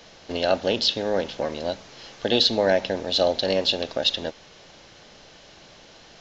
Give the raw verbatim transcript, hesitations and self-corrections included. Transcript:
in the oblate spheroid formula, produce a more accurate result and answer the question of